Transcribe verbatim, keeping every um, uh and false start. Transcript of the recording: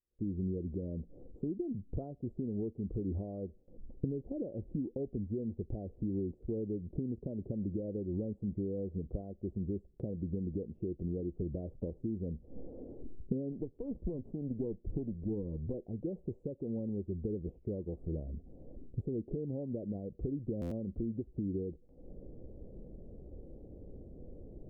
season yet again. So we've been practicing and working pretty hard. And they've had a, a few open gyms the past few weeks where the team has kind of come together to run some drills and practice and just kind of begin to get in shape and ready for the basketball season. And the first one seemed to go pretty good, but I guess the second one was a bit of a struggle for them. And so they came home that night pretty down and pretty defeated.